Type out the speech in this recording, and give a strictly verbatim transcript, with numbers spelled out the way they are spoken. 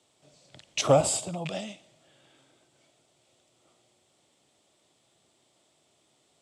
Trust and obey.